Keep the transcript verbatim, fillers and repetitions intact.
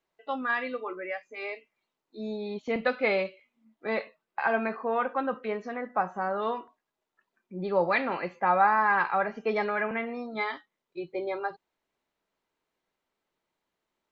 tomar y lo volvería a hacer. Y siento que eh, a lo mejor cuando pienso en el pasado, digo, bueno, estaba, ahora sí que ya no era una niña y tenía más